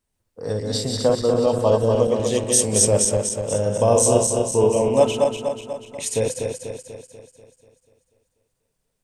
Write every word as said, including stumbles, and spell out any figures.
e, iş imkanlarından faydalanabilecek kısım mesela e, bazı programlar işte